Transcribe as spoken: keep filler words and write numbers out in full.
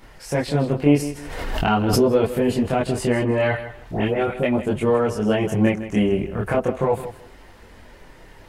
section of the piece. Um, there's a little bit of finishing touches here and there. And the other thing with the drawers is I need to make the, or cut the profile.